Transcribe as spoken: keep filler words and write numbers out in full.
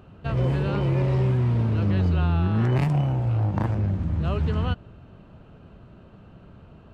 Lo que es la, la última manga.